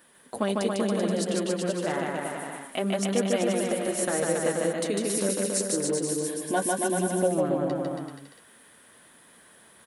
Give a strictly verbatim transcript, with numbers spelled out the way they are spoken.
Acquainted with Mister with the fact, and Mister Banks had decided that the two circuit schools must be formed.